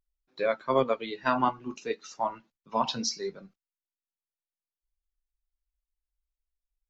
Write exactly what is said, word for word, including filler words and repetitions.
der Kavallerie Hermann Ludwig von Wartensleben.